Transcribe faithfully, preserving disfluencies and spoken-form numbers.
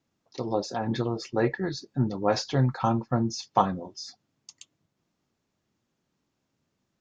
The Los Angeles Lakers in the Western Conference Finals.